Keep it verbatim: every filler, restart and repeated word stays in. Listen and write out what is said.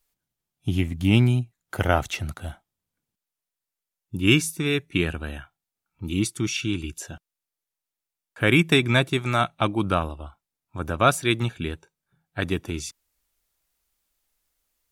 Евгений Кравченко. Действие первое. Действующие лица. Харита Игнатьевна Агудалова, вдова средних лет, одетая из